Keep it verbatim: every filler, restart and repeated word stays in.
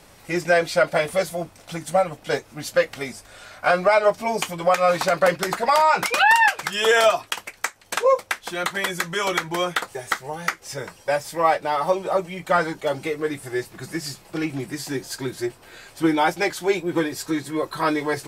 His name's Champagne. First of all, please, round of respect, please. And round of applause for the one and only Champagne, please. Come on! Yeah! Woo. Champagne's a building, boy. That's right. That's right. Now, I hope, I hope you guys are um, getting ready for this, because this is, believe me, this is exclusive. It's really nice. Next week, we've got it exclusive. We've got Kanye West